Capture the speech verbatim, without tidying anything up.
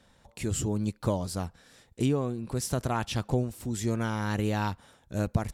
occhio su ogni cosa. E io in questa traccia confusionaria, eh,